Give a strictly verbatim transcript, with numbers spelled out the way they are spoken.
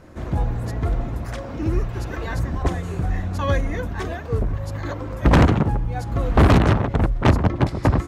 How are you? How are you? I'm good. You are good.